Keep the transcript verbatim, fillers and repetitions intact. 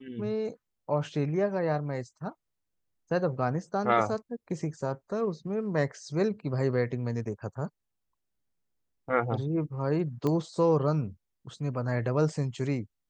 हम्म। में ऑस्ट्रेलिया का यार मैच था, शायद अफगानिस्तान के हाँ साथ था, किसी के साथ था, उसमें मैक्सवेल की भाई बैटिंग मैंने देखा था। हाँ हाँ। अरे भाई दो सौ रन उसने बनाए, डबल सेंचुरी।